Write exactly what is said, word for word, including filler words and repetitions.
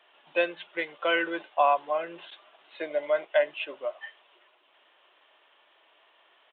then sprinkled with almonds, cinnamon, and sugar.